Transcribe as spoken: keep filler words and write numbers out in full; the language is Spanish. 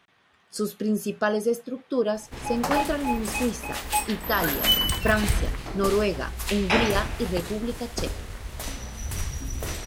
Sus principales estructuras se encuentran en Suiza, Italia, Francia, Noruega, Hungría y República Checa.